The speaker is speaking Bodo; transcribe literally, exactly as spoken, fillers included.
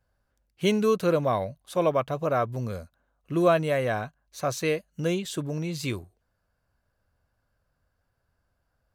हिन्दु धोरोमाव सल'बाथाफोरा बुङो लुवानियाया सासे नै सुबुंनि जिउ।